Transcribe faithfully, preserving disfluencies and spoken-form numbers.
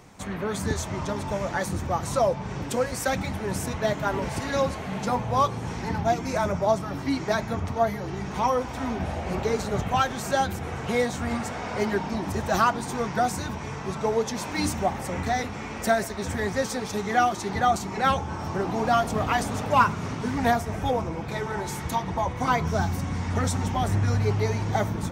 To reverse this, we jump squat with iso squat. So twenty seconds, we're gonna sit back on those heels, jump up, lean lightly on the balls of our feet, back up to our heels. We're powering through, engaging those quadriceps, hamstrings, and your glutes. If the hop is too aggressive, just go with your speed squats, okay? ten seconds transition, shake it out, shake it out, shake it out. We're gonna go down to our iso squat. We're gonna have some fun with them, okay? We're gonna talk about pride claps, personal responsibility, and daily efforts.